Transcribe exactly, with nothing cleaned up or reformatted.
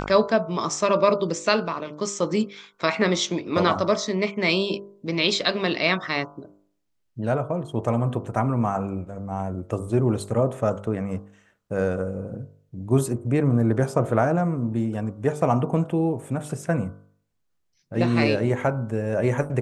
كوكب مأثرة برضو بالسلب على القصة دي. فاحنا مش ما طبعا. نعتبرش ان احنا ايه بنعيش اجمل ايام حياتنا. لا لا خالص، وطالما انتوا بتتعاملوا مع ال- مع التصدير والاستيراد، فانتوا يعني آه، جزء كبير من اللي بيحصل في العالم بي يعني بيحصل عندكم انتوا في نفس الثانية. ده اي حقيقي. اي حد اي حد